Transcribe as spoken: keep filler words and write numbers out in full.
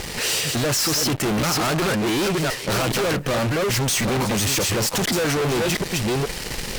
La société Mahagre et Radio Alpin. Je me suis donc rendu sur place toute la journée.